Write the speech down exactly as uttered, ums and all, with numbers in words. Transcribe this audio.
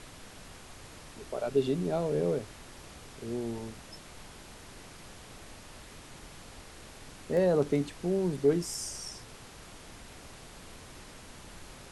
Uma parada genial, é, ué. Eu... É, ela tem tipo uns dois.